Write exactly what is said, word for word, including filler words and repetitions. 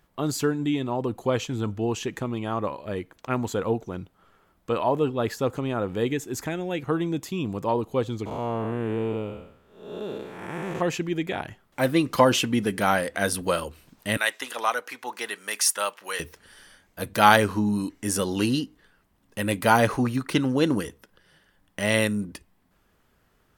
uncertainty and all the questions and bullshit coming out of, like, I almost said Oakland, but all the like stuff coming out of Vegas is kind of like hurting the team with all the questions. Like, oh, yeah. Carr should be the guy. I think Carr should be the guy as well. And I think a lot of people get it mixed up with a guy who is elite and a guy who you can win with. And